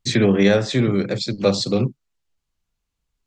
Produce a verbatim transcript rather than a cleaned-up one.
sur le Real, sur le F C de Barcelone.